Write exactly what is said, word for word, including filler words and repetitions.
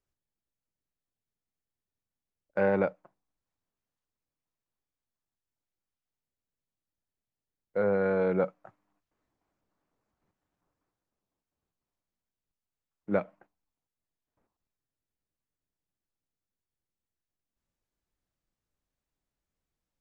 آه لا. آه لا. لا.